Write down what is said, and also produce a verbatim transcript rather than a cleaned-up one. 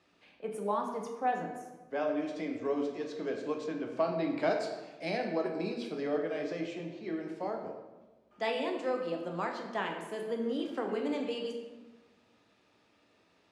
It's lost its presence. Valley News Team's Rose Itzkovitz looks into funding cuts and what it means for the organization here in Fargo. Diane Droege of the March of Dimes says the need for women and babies